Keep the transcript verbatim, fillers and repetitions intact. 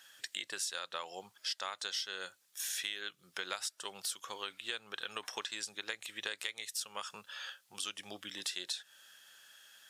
geht es ja darum, statische Fehlbelastungen zu korrigieren, mit Endoprothesen Gelenke wieder gängig zu machen, um so die Mobilität